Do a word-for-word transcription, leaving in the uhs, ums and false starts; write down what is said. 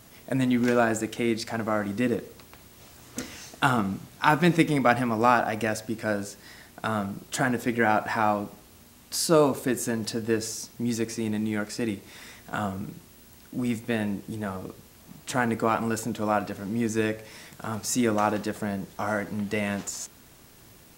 And then you realize that Cage kind of already did it. Um, I've been thinking about him a lot, I guess, because um, trying to figure out how So fits into this music scene in New York City. Um, we've been, you know, trying to go out and listen to a lot of different music, um, see a lot of different art and dance.